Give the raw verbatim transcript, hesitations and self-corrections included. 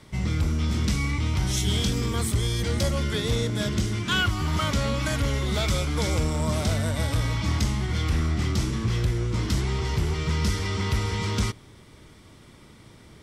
She's my sweet little baby, I'm a little lover boy.